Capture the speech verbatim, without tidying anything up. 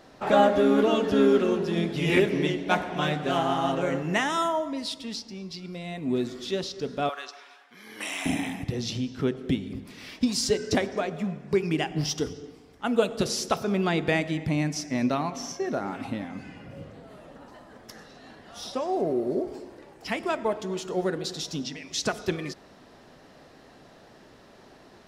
Cock-a-doodle-doodle-doo, give me back my dollar. Now Mister Stingy Man was just about as mad as he could be. He said, Tightwad, you bring me that rooster. I'm going to stuff him in my baggy pants and I'll sit on him. So, Tightwad brought the rooster over to Mister Stingy Man, who stuffed him in his